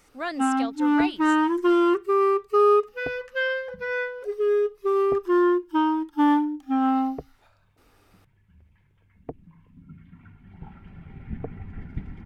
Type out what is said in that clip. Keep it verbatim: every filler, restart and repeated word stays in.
Run, Skelter, race!